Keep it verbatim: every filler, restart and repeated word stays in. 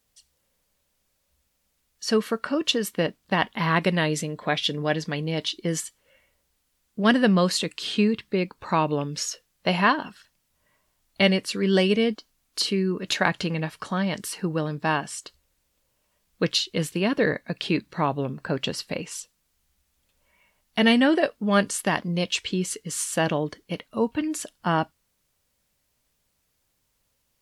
So for coaches, that, that agonizing question, what is my niche, is one of the most acute big problems they have. And it's related to attracting enough clients who will invest, which is the other acute problem coaches face. And I know that once that niche piece is settled, it opens up